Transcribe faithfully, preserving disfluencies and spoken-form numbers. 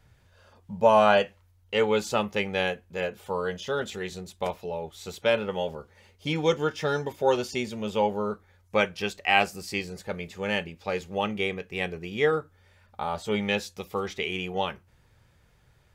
But it was something that, that for insurance reasons, Buffalo suspended him over. He would return before the season was over, but just as the season's coming to an end. He plays one game at the end of the year, uh, so he missed the first eighty-one.